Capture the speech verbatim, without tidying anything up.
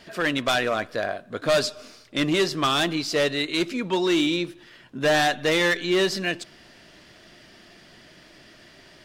for anybody like that, because in his mind, he said, if you believe that there is an